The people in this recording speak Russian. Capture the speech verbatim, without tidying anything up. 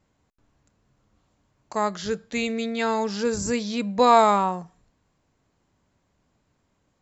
как же ты меня уже заебал